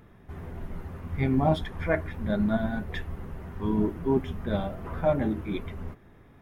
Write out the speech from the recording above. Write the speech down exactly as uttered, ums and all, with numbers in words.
He must crack the nut. Who would the Colonel eat?